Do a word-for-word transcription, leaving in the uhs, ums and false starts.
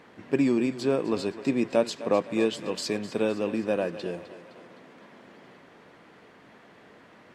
Prioritza les activitats pròpies del centre de lideratge.